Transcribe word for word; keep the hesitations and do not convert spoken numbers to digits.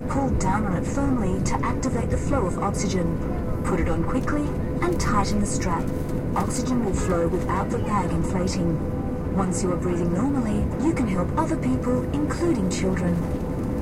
Pull down on it firmly to activate the flow of oxygen. Put it on quickly and tighten the strap. Oxygen will flow without the bag inflating. Once you are breathing normally, you can help other people, including children.